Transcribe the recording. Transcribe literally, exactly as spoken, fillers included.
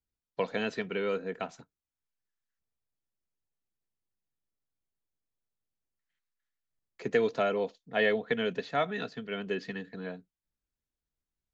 Por general siempre veo desde casa. ¿Qué te gusta ver vos? ¿Hay algún género que te llame o simplemente el cine en general?